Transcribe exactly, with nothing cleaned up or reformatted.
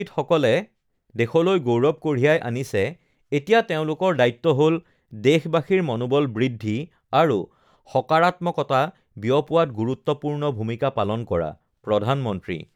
সকলে দেশলৈ গৌৰৱ কঢ়িয়াই আনিছে, এতিয়া তেওঁলোকৰ দায়িত্ব হ'ল দেশবাসীৰ মনোবল বৃদ্ধি আৰু সকাৰাত্মকতা বিয়পোৱাত গুৰুত্বপূৰ্ণ ভূমিকা পালন কৰা: প্ৰধানমন্ত্ৰী